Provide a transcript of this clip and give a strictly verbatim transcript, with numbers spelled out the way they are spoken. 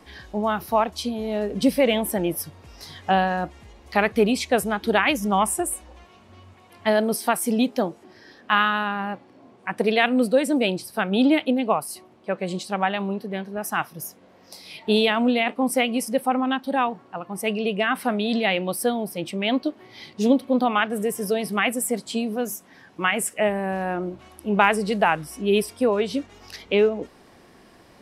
uma forte diferença nisso. Uh, características naturais nossas uh, nos facilitam a, a trilhar nos dois ambientes, família e negócio, que é o que a gente trabalha muito dentro das Safras. E a mulher consegue isso de forma natural, ela consegue ligar a família, a emoção, o sentimento, junto com tomadas de decisões mais assertivas, mais uh, em base de dados. E é isso que hoje eu